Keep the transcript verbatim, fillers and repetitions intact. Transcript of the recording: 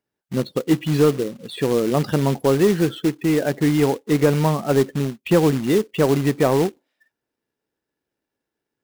notre épisode sur l'entraînement croisé. Je souhaitais accueillir également avec nous Pierre-Olivier, Pierre-Olivier Perlot.